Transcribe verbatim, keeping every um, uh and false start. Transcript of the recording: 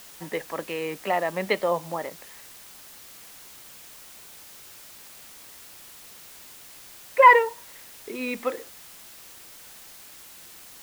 antes, porque claramente todos mueren. Claro, y por...